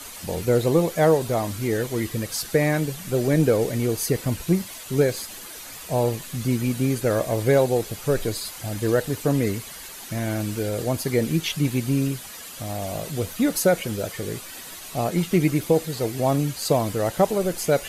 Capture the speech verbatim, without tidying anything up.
There's a little arrow down here where you can expand the window and you'll see a complete list of D V Ds that are available to purchase uh, directly from me. And uh, once again, each D V D, uh, with few exceptions actually, uh, each D V D focuses on one song. There are a couple of exceptions